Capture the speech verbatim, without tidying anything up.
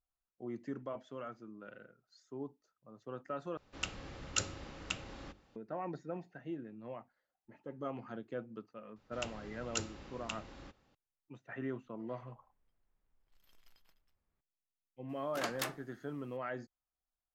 ويطير بقى بسرعة الصوت ولا سرعة لا سرعة طبعا، بس ده مستحيل لأن هو محتاج بقى محركات بطريقة معينة والسرعة مستحيل يوصل لها. هم اه يعني فكرة الفيلم إن هو عايز